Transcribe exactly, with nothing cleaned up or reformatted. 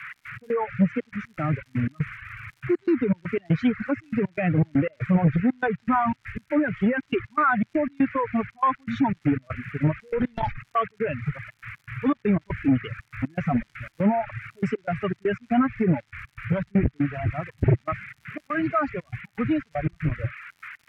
それを見つけてほしいかなと思います。複数いても動けないし、高すぎても動けないと思うんで、その自分が一番一歩目を切りやすい、まあ理想で言うと、そのパワーポジションっていうのがあるんですけども、盗塁のスタートぐらいの高さをちょっと今取ってみて、皆さんもですね、どの体勢がスタート切りやすいかなっていうのを探してみるといいんじゃないかなと思います。これに関しては個人差がありますので、